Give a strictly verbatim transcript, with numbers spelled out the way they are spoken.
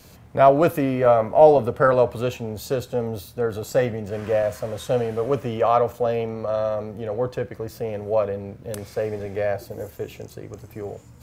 Now with the um, all of the parallel positioning systems, there's a savings in gas, I'm assuming, but with the auto flame, um, you know, we're typically seeing what in, in savings in gas and efficiency with the fuel?